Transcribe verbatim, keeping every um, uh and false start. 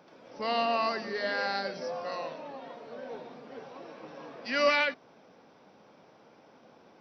Four years ago. You are